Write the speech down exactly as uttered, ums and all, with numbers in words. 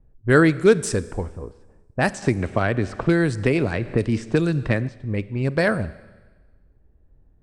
"Very good," said Porthos. "That signified as clear as daylight that he still intends to make me a baron."